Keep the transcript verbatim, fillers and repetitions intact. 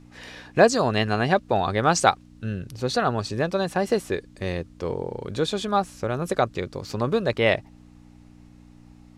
ラジオをねななひゃっぽん上げました。うん、そしたらもう自然とね再生数、えー、っと上昇します。それはなぜかっていうと、その分だけ